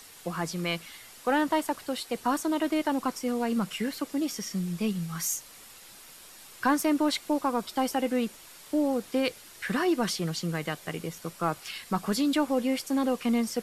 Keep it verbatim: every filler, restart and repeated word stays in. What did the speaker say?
をはじめ、コロナ対策としてパーソナルデータの活用は今急速に進んでいます。感染防止効果が期待される一方で、プライバシーの侵害であったりですとか、まあ、個人情報流出などを懸念す